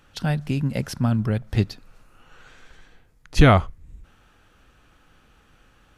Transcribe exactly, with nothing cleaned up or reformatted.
Streit gegen Ex-Mann Brad Pitt. Tja.